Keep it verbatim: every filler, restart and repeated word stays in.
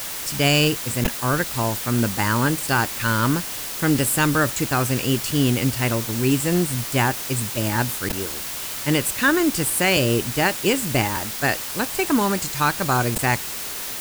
Today is an article from the balance dot com from December of two thousand eighteen entitled Reasons Debt is Bad for You. And it's common to say debt is bad, but let's take a moment to talk about exact